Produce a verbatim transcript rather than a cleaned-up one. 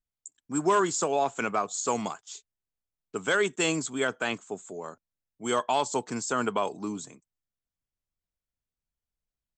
We worry so often about so much. The very things we are thankful for, we are also concerned about losing.